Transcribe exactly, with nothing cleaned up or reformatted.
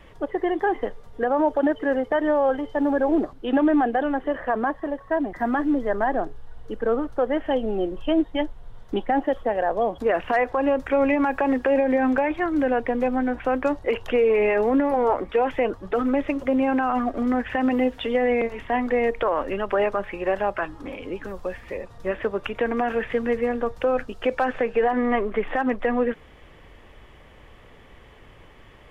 no se tienen cáncer, la vamos a poner prioritario lista número uno. Y no me mandaron a hacer jamás el examen, jamás me llamaron. Y producto de esa negligencia, mi cáncer se agravó. Ya, ¿sabe cuál es el problema acá en el Pedro León Gallo, donde lo atendemos nosotros? Es que uno, yo hace dos meses que tenía una, unos exámenes hechos ya de sangre, de todo, y no podía conseguir a para el médico, no puede ser. Y hace poquito nomás recién me dio el doctor. ¿Y qué pasa? Que dan el examen, tengo que...